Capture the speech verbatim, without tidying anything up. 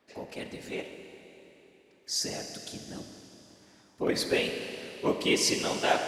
qualquer dever? Certo que não. Pois bem, o que se não dá